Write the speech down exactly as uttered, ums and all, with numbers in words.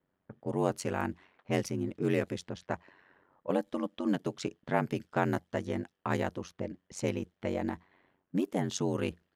Markku Ruotsilään Helsingin yliopistosta. Olet tullut tunnetuksi Trumpin kannattajien ajatusten selittäjänä. Miten suuri